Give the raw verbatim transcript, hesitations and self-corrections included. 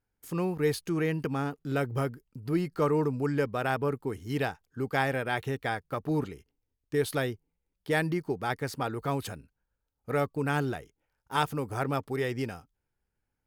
आफ्नो रेस्टुरेन्टमा लगभग दुई करोड मूल्य बराबरको हिरा लुकाएर राखेका कपुरले त्यसलाई क्यान्डीको बाकसमा लुकाउँछन् र कुनाललाई आफ्नो घरमा पुऱ्याइदिन